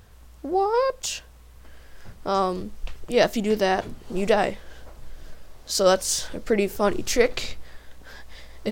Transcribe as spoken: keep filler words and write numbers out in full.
What? Um, yeah, if you do that, you die. So that's a pretty funny trick.